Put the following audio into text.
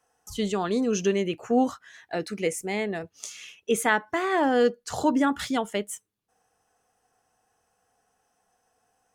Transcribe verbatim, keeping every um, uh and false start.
studio en ligne où je donnais des cours euh, toutes les semaines. Et ça n'a pas euh, trop bien pris, en fait.